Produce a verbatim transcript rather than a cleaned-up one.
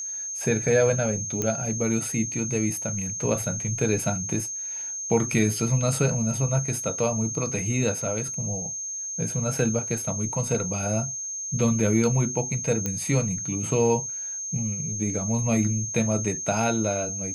Cerca de Buenaventura hay varios sitios de avistamiento bastante interesantes porque esto es una, zo- una zona que está toda muy protegida, ¿sabes? Como es una selva que está muy conservada, donde ha habido muy poca intervención, incluso, mm, digamos, no hay temas de tala, no hay